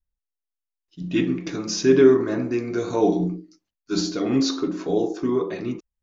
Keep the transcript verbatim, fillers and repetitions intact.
He didn't consider mending the hole; the stones could fall through any time.